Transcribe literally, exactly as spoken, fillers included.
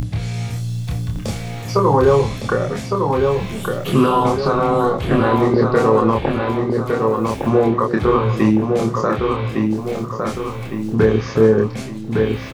Eso lo voy a buscar, eso lo voy a buscar. No, o sea, en anime, pero no, en anime, pero no como un capítulo así, como un capítulo así, como un capítulo así, verse, verse.